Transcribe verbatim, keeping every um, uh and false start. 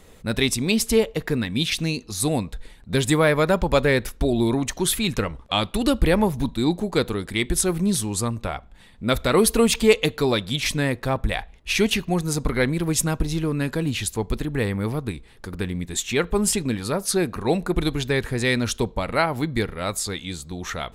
На третьем месте экономичный зонд. Дождевая вода попадает в полую ручку с фильтром, а оттуда прямо в бутылку, которая крепится внизу зонта. На второй строчке экологичная капля. Счетчик можно запрограммировать на определенное количество потребляемой воды. Когда лимит исчерпан, сигнализация громко предупреждает хозяина, что пора выбираться из душа.